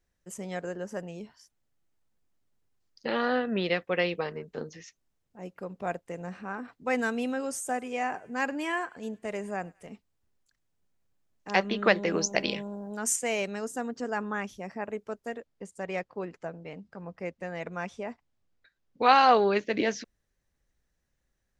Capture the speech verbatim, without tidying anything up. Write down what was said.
El Señor de los Anillos. Ah, mira, por ahí van entonces. Ahí comparten, ajá. Bueno, a mí me gustaría, Narnia, interesante. ¿A ti cuál te gustaría? Am, no sé, me gusta mucho la magia. Harry Potter estaría cool también, como que tener magia. Wow, estaría